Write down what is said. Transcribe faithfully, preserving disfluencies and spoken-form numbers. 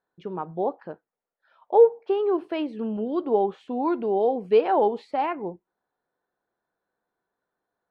de uma boca? Ou quem o fez mudo, ou surdo, ou ver, ou cego?